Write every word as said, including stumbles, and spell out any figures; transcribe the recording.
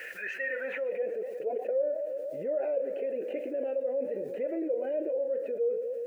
The state of Israel against the Islamic terror, you're advocating kicking them out of their homes and giving the land over to those